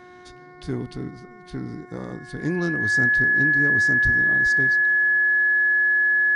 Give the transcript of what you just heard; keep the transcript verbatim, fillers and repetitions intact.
to to to, uh, to England. It was sent to India. It was sent to the United States.